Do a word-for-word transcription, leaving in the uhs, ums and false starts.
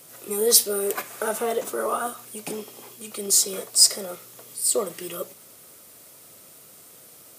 Now this boat, I've had it for a while. You can you can see it. It's kind of sort of beat up.